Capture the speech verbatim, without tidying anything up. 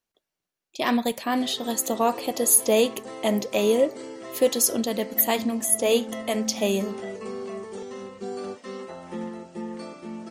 Die amerikanische Restaurantkette Steak and Ale führt es unter der Bezeichnung Steak and Tail.